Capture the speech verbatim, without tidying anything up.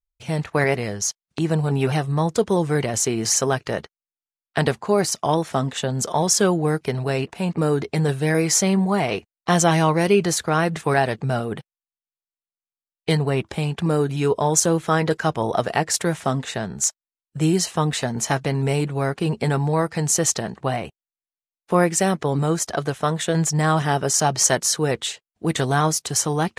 hint where it is, even when you have multiple vertices selected. And of course all functions also work in weight paint mode in the very same way, as I already described for edit mode. In weight paint mode you also find a couple of extra functions. These functions have been made working in a more consistent way. For example, most of the functions now have a subset switch, which allows to select